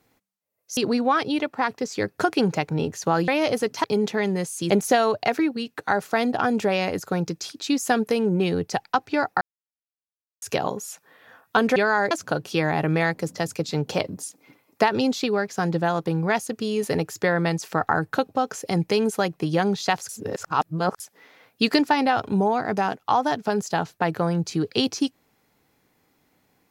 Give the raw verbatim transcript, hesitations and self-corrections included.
See, we want you to practice your cooking techniques while Andrea is a tech intern this season. And so every week, our friend Andrea is going to teach you something new to up your art skills. Andrea, you're our test cook here at America's Test Kitchen Kids. That means she works on developing recipes and experiments for our cookbooks and things like the Young Chef's cookbooks. You can find out more about all that fun stuff by going to AT